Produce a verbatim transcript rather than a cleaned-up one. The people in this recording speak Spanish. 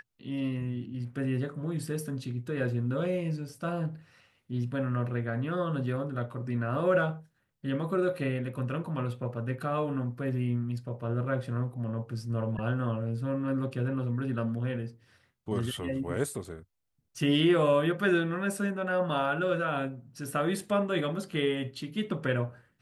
Y, y pues y ella como, uy, ustedes están chiquitos y haciendo eso, están. Y bueno, nos regañó, nos llevó de la coordinadora. Y yo me acuerdo que le contaron como a los papás de cada uno, pues, y mis papás le reaccionaron como, no, pues normal, no, eso no es lo que hacen los hombres y las mujeres. Y yo Por llegué ahí, supuesto, o sea, sí, obvio, pues uno no está haciendo nada malo, o sea, se está avispando, digamos que chiquito, pero